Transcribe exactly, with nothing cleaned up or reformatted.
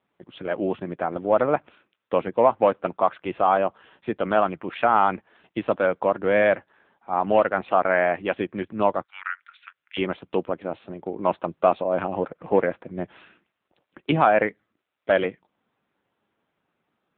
niin silleen uusi nimi tälle vuodelle. Tosi kova, voittanut kaksi kisaa jo. Sitten on Melanie Bouchan, Isabelle Corduer, Morgan Charret ja sitten nyt Noga tässä viimeisessä tuplakisassa niin kuin nostanut tasoa ihan hur- hurjasti. Niin ihan eri peli